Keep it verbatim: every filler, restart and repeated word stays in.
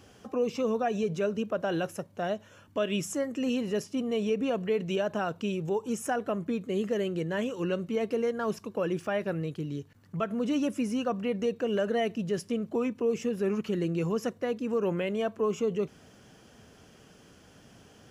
Approach होगा ये जल्द ही पता लग सकता है। पर रिसेंटली ही जस्टिन ने ये भी अपडेट दिया था कि वो इस साल कम्पीट नहीं करेंगे, ना ही ओलंपिया के लिए ना उसको क्वालिफाई करने के लिए। बट मुझे ये फिजिक अपडेट देखकर लग रहा है कि जस्टिन कोई प्रो शो ज़रूर खेलेंगे। हो सकता है कि वो रोमानिया प्रो शो जो